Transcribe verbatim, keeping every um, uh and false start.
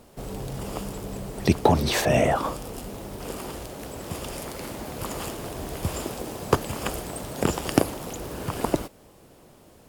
les conifères.